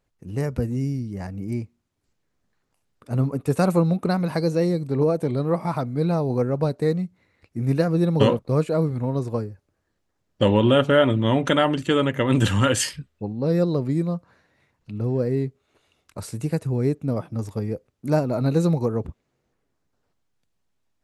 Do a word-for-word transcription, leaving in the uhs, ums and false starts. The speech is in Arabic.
اللعبة دي يعني ايه؟ انا م- انت تعرف انا ممكن اعمل حاجة زيك دلوقتي، اللي انا اروح احملها واجربها تاني، لان اللعبة دي انا ما طب جربتهاش قوي من وانا صغير. طب والله فعلا انا ممكن اعمل كده انا كمان دلوقتي. والله يلا بينا. اللي هو ايه، اصل دي كانت هوايتنا واحنا صغير. لا لا، انا لازم اجربها.